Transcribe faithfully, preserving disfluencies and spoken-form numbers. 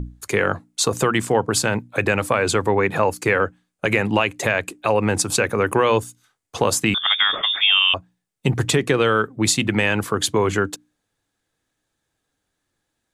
care. So thirty-four percent identify as overweight healthcare. Again, like tech, elements of secular growth, plus the... In particular, we see demand for exposure to